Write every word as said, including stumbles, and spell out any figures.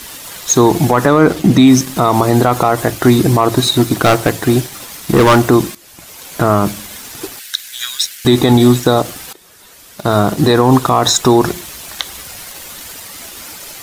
So whatever these uh, Mahindra car factory, Maruti Suzuki car factory, they want to uh, use, they can use the uh, their own car store